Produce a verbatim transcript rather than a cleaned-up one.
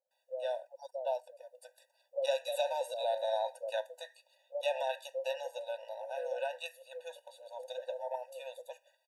Ya hatır aldık yaptık. Ya güzel hazırlardan aldık yaptık. Ya marketten hazırlarından aldık. Öğrenci yapıyoruz pasımız haftada bir defa mantı yiyoruzdur.